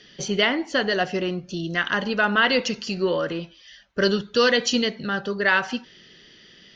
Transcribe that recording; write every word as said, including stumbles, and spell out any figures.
Residenza della Fiorentina arriva Mario Cecchigori, produttore cinematografico